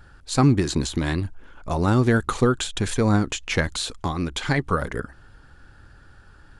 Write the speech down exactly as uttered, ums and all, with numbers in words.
Some businessmen allow their clerks to fill out checks on the typewriter.